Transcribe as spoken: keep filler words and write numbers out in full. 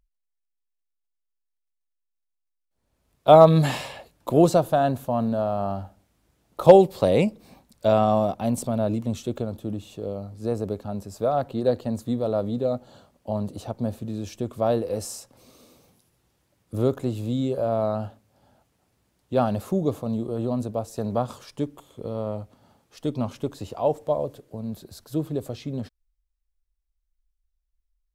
Ähm, großer Fan von äh, Coldplay. Äh, eins meiner Lieblingsstücke, natürlich äh, sehr, sehr bekanntes Werk. Jeder kennt es, Viva la Vida. Und ich habe mir für dieses Stück, weil es wirklich wie äh, ja, eine Fuge von Johann Sebastian Bach Stück, äh, Stück nach Stück sich aufbaut und es so viele verschiedene